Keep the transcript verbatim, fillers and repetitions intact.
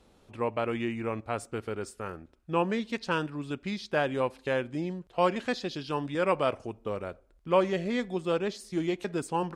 را برای ایران پس بفرستند. نامه‌ای که چند روز پیش دریافت کردیم تاریخ ششم ژانویه را بر خود دارد. لایحه گزارش سی و یکم دسامبر